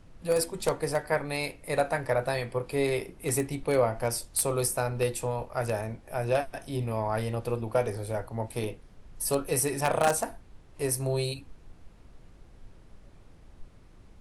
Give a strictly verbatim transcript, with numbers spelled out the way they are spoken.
Yo he escuchado que esa carne era tan cara también porque ese tipo de vacas solo están de hecho allá, en, allá y no hay en otros lugares. O sea, como que sol- ese- esa raza es muy...